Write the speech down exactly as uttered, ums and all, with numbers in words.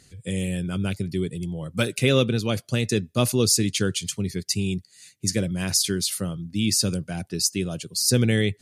and I'm not going to do it anymore. But Caleb and his wife planted Buffalo City Church in twenty fifteen. He's got a master's from the Southern Baptist Theological Seminary.